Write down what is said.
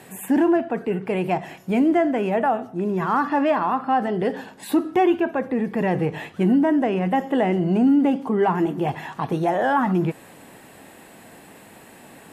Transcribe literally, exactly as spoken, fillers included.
சிறுமைப்பட்டிருக்கிறீங்க. எந்தெந்த இடம் இனி ஆகவே ஆகாதென்று சுட்டரிக்கப்பட்டு இருக்கிறது, எந்தெந்த இடத்துல நிந்தைக்குள்ளானீங்க, அதையெல்லாம் நீங்க